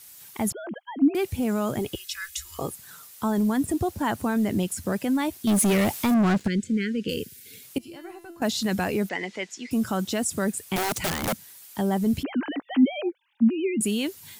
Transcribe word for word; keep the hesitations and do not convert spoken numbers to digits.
as well as payroll and H R tools, all in one simple platform that makes work and life easier and more fun to navigate. If you ever have a question about your benefits, you can call JustWorks anytime, eleven p.m. on Sunday, New Year's Eve,